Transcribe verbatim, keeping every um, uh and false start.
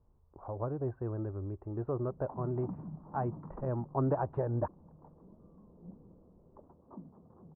what do they say when they have a meeting? This was not the only item on the agenda.